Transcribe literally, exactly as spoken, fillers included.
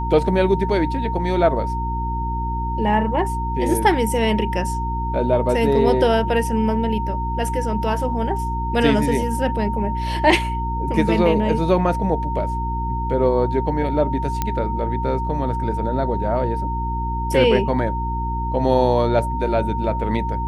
¿Tú has comido algún tipo de bicho? Yo he comido larvas. ¿Larvas? Sí, Esas también se ven ricas. las larvas Se ven como de... todas, parecen un masmelito. Las que son todas ojonas. Bueno, Sí, no sí, sé si sí. esas se pueden comer. Es que Un esos son, veneno ahí. esos son más como pupas. Pero yo he comido larvitas chiquitas, larvitas como las que le salen la guayaba y eso, que se pueden Sí. comer. Como las de las de la termita.